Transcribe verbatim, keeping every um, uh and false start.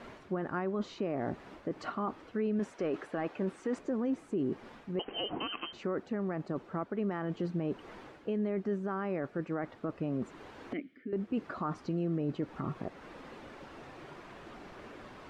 when I will share the top three mistakes that I consistently see short-term rental property managers make in their desire for direct bookings that could be costing you major profit.